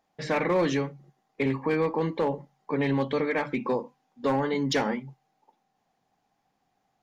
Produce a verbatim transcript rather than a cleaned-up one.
desarrollo, el juego contó con el motor gráfico Dawn Engine.